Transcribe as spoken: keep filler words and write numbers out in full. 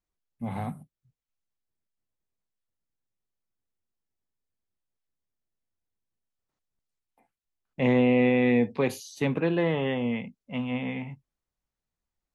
Ajá. Eh, pues siempre le, eh,